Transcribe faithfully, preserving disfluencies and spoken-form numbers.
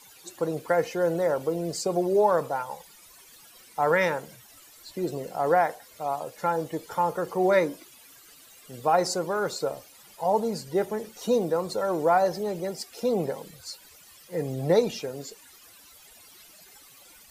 Just putting pressure in there, bringing civil war about. Iran, excuse me, Iraq, uh, trying to conquer Kuwait, and vice versa. All these different kingdoms are rising against kingdoms, and nations